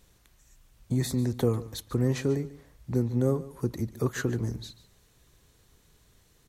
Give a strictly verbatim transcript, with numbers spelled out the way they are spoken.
Using the term exponentially, don't know what it actually means.